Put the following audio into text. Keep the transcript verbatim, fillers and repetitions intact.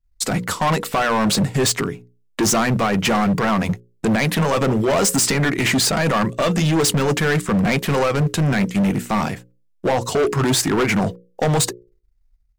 iconic firearms in history. Designed by John Browning, the nineteen eleven was the standard issue sidearm of the U S military from nineteen eleven to nineteen eighty-five. While Colt produced the original, almost